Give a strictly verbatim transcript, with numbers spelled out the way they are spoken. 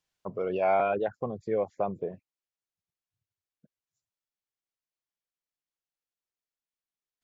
No, pero ya, ya has conocido bastante.